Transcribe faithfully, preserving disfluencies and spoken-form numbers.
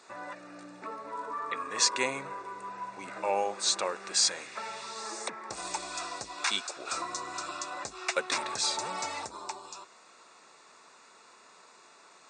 In this game, we all start the same. Equal. Adidas.